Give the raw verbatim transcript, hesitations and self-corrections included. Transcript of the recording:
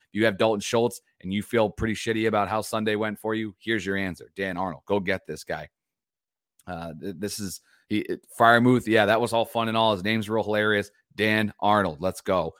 You have Dalton Schultz and you feel pretty shitty about how Sunday went for you. Here's your answer. Dan Arnold, go get this guy. Uh, this is he, Freiermuth. Yeah, that was all fun and all. His name's real hilarious. Dan Arnold, let's go.